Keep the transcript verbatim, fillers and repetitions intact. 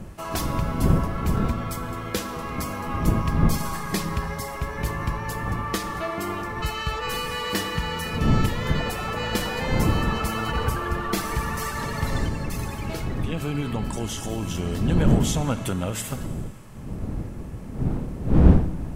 Bienvenue dans Crossroads numéro cent vingt-neuf.